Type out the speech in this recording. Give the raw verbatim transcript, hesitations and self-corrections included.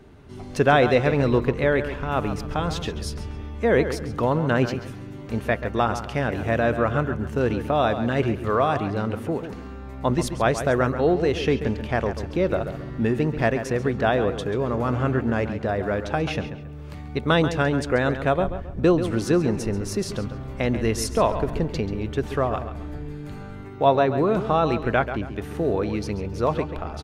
Today they're having a look at Eric Harvey's pastures. Eric's gone native. In fact, at last count he had over one hundred thirty-five native varieties underfoot. On this place they run all their sheep and cattle together, moving paddocks every day or two on a one hundred eighty day rotation. It maintains ground cover, builds resilience in the system, and their stock have continued to thrive. While they were highly productive before using exotic pastures,